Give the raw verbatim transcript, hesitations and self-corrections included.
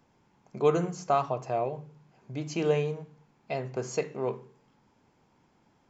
Golden Star Hotel Beatty Lane and Pesek Road